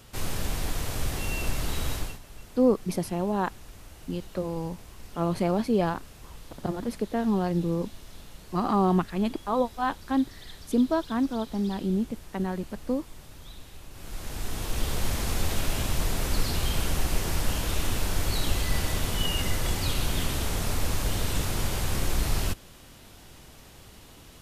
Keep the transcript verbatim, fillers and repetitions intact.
Tuh bisa sewa gitu. Kalau sewa sih ya otomatis kita ngeluarin dulu. Oh, oh, makanya itu bawa kan simple kan kalau tenda ini tenda lipat tuh.